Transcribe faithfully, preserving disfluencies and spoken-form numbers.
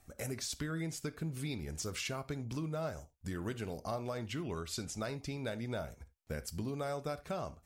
and experience the convenience of shopping Blue Nile, the original online jeweler since nineteen ninety-nine. That's Blue Nile dot com,